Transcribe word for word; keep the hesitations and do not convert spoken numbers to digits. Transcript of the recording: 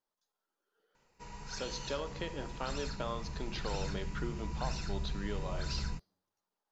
Such delicate and finely balanced control may prove impossible to realize.